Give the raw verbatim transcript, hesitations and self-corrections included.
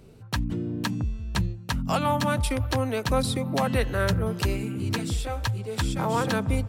All I want you on the cause you want it now, okay? I wanna be